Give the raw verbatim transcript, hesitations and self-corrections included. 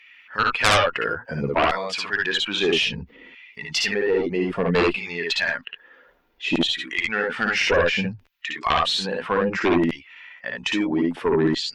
Her character and the violence of her disposition intimidate me from making the attempt. She is too ignorant for instruction, too obstinate for entreaty, and too weak for reason.